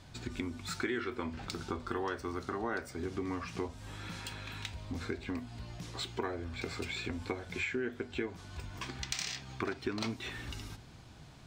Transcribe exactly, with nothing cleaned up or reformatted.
с таким скрежетом как-то открывается, закрывается. Я думаю, что мы с этим справимся совсем. Так, еще я хотел протянуть